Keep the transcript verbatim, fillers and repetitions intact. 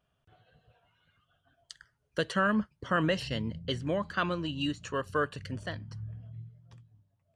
The term "permission" is more commonly used to refer to consent.